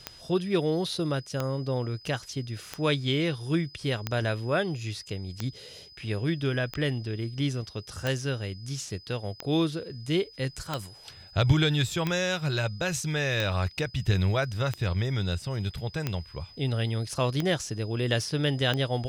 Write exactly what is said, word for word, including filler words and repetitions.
produiront ce matin dans le quartier du Foyer, rue Pierre-Balavoine jusqu'à midi, puis rue de la Plaine de l'Église entre treize heures et dix-sept heures en cause des travaux. À Boulogne-sur-Mer, la Basse-Mer Capitaine Watt va fermer, menaçant une trentaine d'emplois. Une réunion extraordinaire s'est déroulée la semaine dernière en